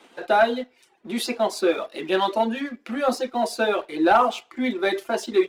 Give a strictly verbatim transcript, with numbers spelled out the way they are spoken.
la taille du séquenceur. Et bien entendu, plus un séquenceur est large, plus il va être facile à utiliser.